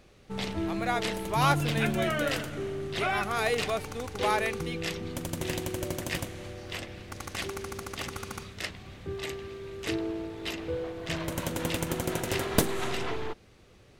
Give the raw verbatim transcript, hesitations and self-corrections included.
हमरा विश्वास नहि होइत अछि जे अहाँ एहि वस्तुक वारंटीक